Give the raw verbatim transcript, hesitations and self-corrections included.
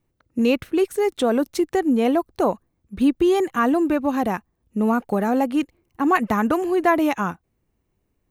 Netflix ᱨᱮ ᱪᱚᱞᱚᱛ ᱪᱤᱛᱟᱹᱨ ᱧᱮᱞ ᱚᱠᱛᱚ ᱵᱷᱤ ᱯᱤ ᱮᱱ ᱟᱞᱚᱢ ᱵᱮᱵᱚᱦᱟᱨᱟ ᱾ ᱱᱚᱶᱟ ᱠᱚᱨᱟᱣ ᱞᱟᱹᱜᱤᱫ ᱟᱢᱟᱜ ᱰᱟᱸᱰᱚᱢ ᱦᱩᱭ ᱫᱟᱲᱮᱭᱟᱜᱼᱟ ᱾